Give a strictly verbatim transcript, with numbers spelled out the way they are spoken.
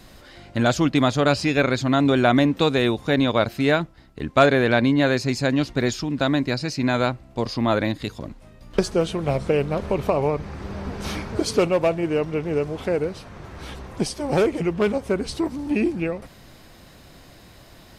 En las últimas horas sigue resonando el lamento de Eugenio García, el padre de la niña de seis años presuntamente asesinada por su madre en Gijón. Esto es una pena, por favor. Esto no va ni de hombres ni de mujeres. Esto va de que no pueden hacer esto un niño.